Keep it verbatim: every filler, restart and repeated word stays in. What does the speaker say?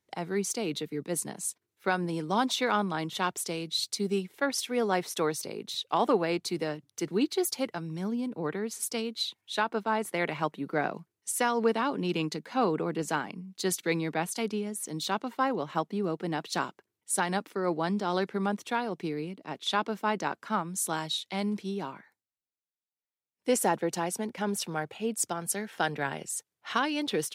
every stage of your business. From the launch your online shop stage to the first real-life store stage, all the way to the did we just hit a million orders stage, Shopify's there to help you grow. Sell without needing to code or design. Just bring your best ideas and Shopify will help you open up shop. Sign up for a one dollar per month trial period at shopify.com slash NPR. This advertisement comes from our paid sponsor, Fundrise. High-interest